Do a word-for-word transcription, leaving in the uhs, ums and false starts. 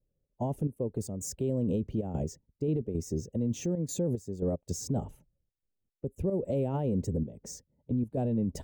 often focus on scaling A P Is, databases, and ensuring services are up to snuff. But throw A I into the mix, and you've got an entire